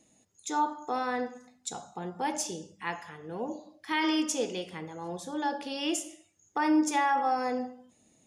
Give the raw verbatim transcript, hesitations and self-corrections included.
ચોપન. ચોપન પછી આ ખાનું ખાલી છે એટલે ખાનામાં હું શું લખીશ? પંચાવન.